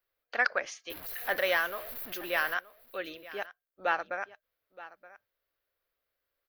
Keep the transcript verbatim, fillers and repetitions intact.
Tra questi, Adriano, Giuliana, Olimpia, Barbara,